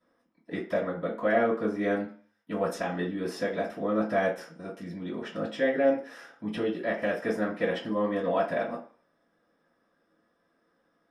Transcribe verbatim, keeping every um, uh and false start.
éttermekben kajálok, az ilyen nyolc számjegyű összeg lett volna, tehát ez a tíz milliós nagyságrend, úgyhogy el kellett kezdenem keresni valamilyen alternat.